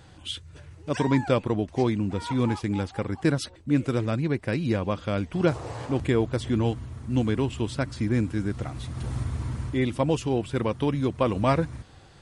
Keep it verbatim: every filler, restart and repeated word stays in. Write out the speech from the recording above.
La tormenta provocó inundaciones en las carreteras mientras la nieve caía a baja altura, lo que ocasionó numerosos accidentes de tránsito. El famoso observatorio Palomar